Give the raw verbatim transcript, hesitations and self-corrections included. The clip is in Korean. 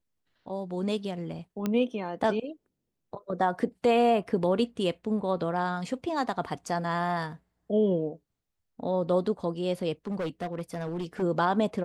어, 뭐 내기 할래? 뭐 내기 나, 하지? 어, 나 그때 그 머리띠 예쁜 거 너랑 쇼핑하다가 봤잖아. 오, 어, 너도 거기에서 예쁜 거 있다고 그랬잖아. 우리 그 마음에